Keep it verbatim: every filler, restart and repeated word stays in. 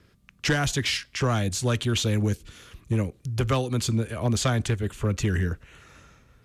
drastic strides, like you're saying, with, you know, developments in the on the scientific frontier here.